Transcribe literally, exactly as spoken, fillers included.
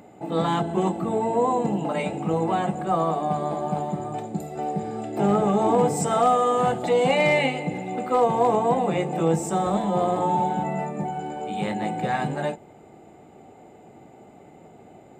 labuhku mring keluarga dosa dek kowe dosa yen kang